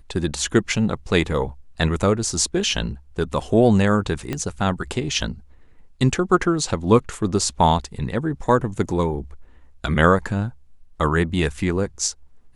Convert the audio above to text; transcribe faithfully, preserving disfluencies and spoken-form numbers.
to the description of Plato, and without a suspicion that the whole narrative is a fabrication, interpreters have looked for the spot in every part of the globe, America, Arabia Felix,